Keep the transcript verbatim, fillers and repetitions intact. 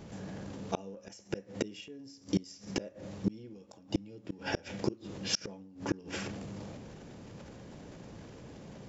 Our expectations is that we will continue to have good, strong growth.